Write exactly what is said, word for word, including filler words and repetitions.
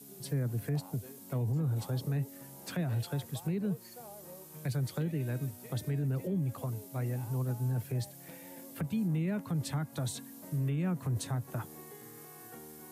deltagere ved festen. Der var et hundrede og halvtreds med. treoghalvtreds blev smittet. Altså en tredjedel af dem var smittet med omikron-varianten under den her fest. Fordi nære kontakters nære kontakter